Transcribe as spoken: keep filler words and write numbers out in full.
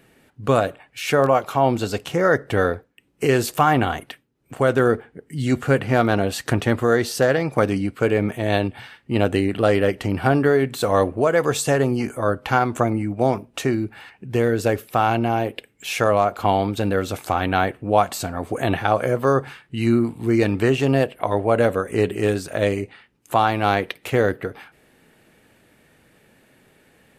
But Sherlock Holmes as a character is finite. Whether you put him in a contemporary setting, whether you put him in, you know, the late eighteen hundreds or whatever setting you or time frame you want to, there's a finite Sherlock Holmes and there's a finite Watson, or, and however you re-envision it or whatever, it is a finite character.